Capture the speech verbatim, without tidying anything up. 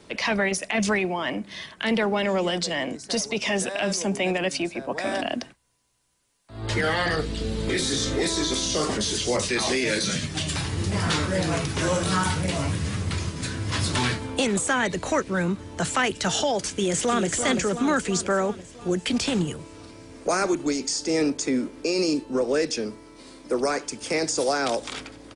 It covers everyone under one religion just because of something that a few people committed. Your Honor, this is this is a circus, is what this is. Inside the courtroom, the fight to halt the Islamic Center of Murfreesboro would continue. Why would we extend to any religion the right to cancel out